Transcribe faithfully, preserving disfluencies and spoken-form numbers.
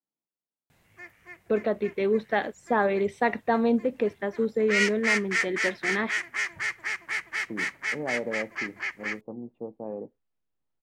Porque a ti te gusta saber exactamente qué está sucediendo en la mente del personaje. Sí, la verdad sí, me gusta mucho saber